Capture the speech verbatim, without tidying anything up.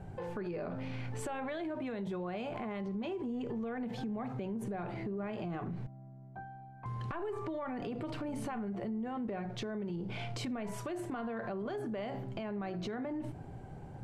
for you. So I really hope you enjoy and maybe learn a few more things about who I am. I was born on April twenty-seventh in Nuremberg, Germany, to my Swiss mother Elizabeth and my German